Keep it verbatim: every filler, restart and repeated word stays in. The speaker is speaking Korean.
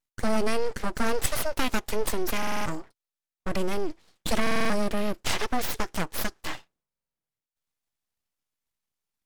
그는 무거운 초승달 같은 존재였고 우리는 그런 우유를 바라볼 수밖에 없었다.